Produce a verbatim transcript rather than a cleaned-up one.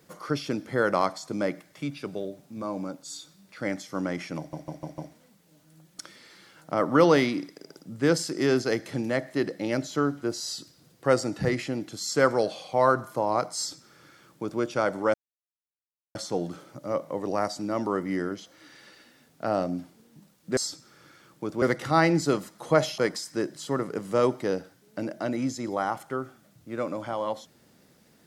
Christian paradox to make teachable moments transformational. Uh, really, this is a connected answer, this presentation, to several hard thoughts with which I've wrestled uh, over the last number of years. Um, this, with, with the kinds of questions that sort of evoke a, an uneasy laughter. You don't know how else.